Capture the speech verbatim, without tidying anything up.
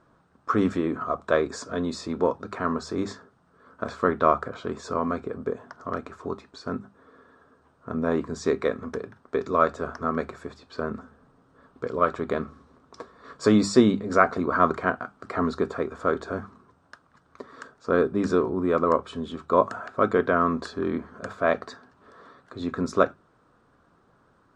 preview updates and you see what the camera sees. That's very dark actually, so I'll make it a bit, I'll make it forty percent. And there you can see it getting a bit bit lighter. Now I'll make it fifty percent, a bit lighter again. So you see exactly how the, ca the camera's going to take the photo. So these are all the other options you've got. If I go down to Effect, because you can select